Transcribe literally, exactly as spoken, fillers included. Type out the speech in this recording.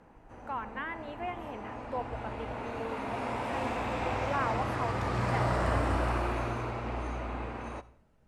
ก่อนหน้านี้ก็ยังเห็นตัวปกติดีเปล่าว่าเขาคิดแบบนั้น